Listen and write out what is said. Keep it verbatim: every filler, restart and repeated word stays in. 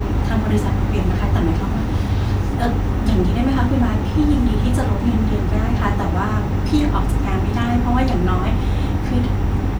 ทางบริษัทเปลี่ยนนะคะแต่หมายความว่าอย่างนี้ได้ไหมคะคุณบาสพี่ยินดีที่จะลดเงินเดือนก็ได้ค่ะแต่ว่าพี่ออกจากงานไม่ได้เพราะว่าอย่างน้อยคือ